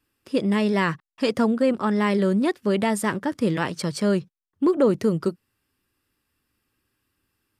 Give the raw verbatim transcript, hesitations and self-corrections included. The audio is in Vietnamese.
Hiện nay là hệ thống game online lớn nhất với đa dạng các thể loại trò chơi, mức đổi thưởng cực